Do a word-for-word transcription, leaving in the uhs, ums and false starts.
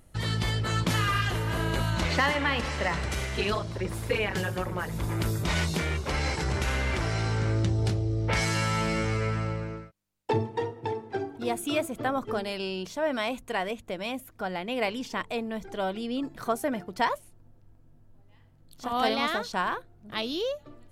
Llave maestra. Que otros sean lo normal. Y así es, estamos con el llave maestra de este mes, con la negra Lilla en nuestro living. José, ¿me escuchás? ¿Ya Hola. Estaremos allá? ¿Ahí?